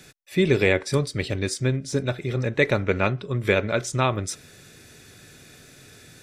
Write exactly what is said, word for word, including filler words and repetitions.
Viele Reaktionsmechanismen sind nach ihren Entdeckern benannt und werden als Namens